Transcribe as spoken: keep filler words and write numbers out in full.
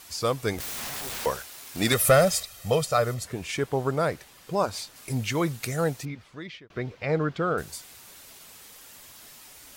something for. Need it fast? Most items can ship overnight. Plus, enjoy guaranteed free shipping and returns.